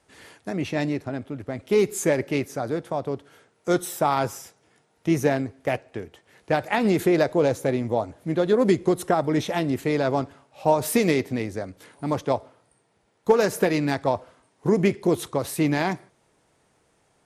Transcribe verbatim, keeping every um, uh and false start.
Nem is ennyit, hanem tulajdonképpen kétszer kétszázötvenhatot, ötszáztizenkettőt. Tehát ennyiféle koleszterin van, mint ahogy a Rubik kockából is ennyiféle van, ha a színét nézem. Na most a koleszterinnek a Rubik kocka színe